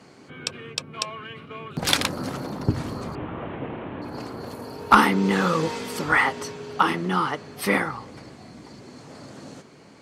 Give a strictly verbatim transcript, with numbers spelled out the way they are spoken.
I'm no threat. I'm not feral.